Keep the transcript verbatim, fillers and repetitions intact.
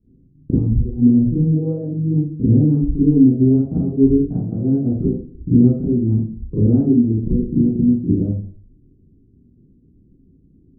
Wamukoma yasongola nnyo era n'afula omuguwa agobe akaba akato ne Wakayima bwe baali mu lukwe n'okumusiba.